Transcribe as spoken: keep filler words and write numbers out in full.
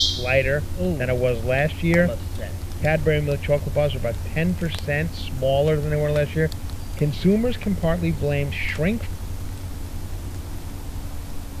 lighter Ooh. than it was last year. Cadbury milk chocolate bars are about ten percent smaller than they were last year. Consumers can partly blame shrink